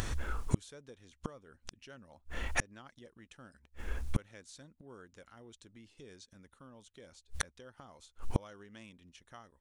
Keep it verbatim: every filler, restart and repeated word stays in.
who said that his brother, the general, had not yet returned, but had sent word that I was to be his and the colonel's guest at their house while I remained in Chicago.